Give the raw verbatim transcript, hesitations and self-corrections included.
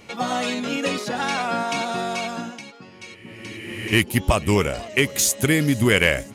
Vai me deixar. Equipadora Extreme do Heré.